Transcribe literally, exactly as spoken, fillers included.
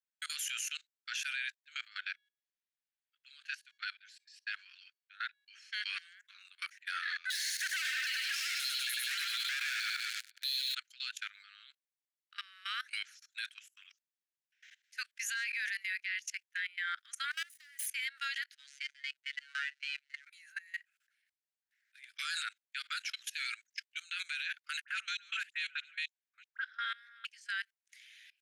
basıyorsun. Kaşar eritti mi böyle? Domates de koyabilirsin. İsteğe bağlı. Of anladı bak ya. Yanına kola açarım ben onu. Aa. Of ne tost olur. Çok güzel görünüyor gerçekten ya. O zaman senin böyle tost yeteneklerin var diyebilir miyiz? Aynen. Ya ben çok seviyorum. Küçüklüğümden beri hani her böyle öyle diyebilirim. Aha güzel.